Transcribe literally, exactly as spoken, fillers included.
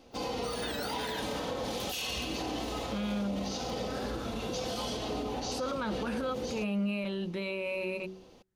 Mm, solo me acuerdo que en el de